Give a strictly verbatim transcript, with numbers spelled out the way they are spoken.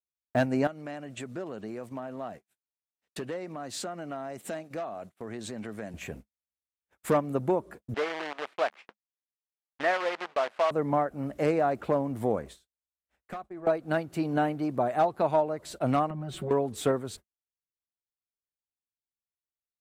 and the unmanageability of my life. Today, my son and I thank God for his intervention. From the book Daily Reflection, narrated by Father Martin, A I cloned voice. Copyright nineteen ninety by Alcoholics Anonymous World Service.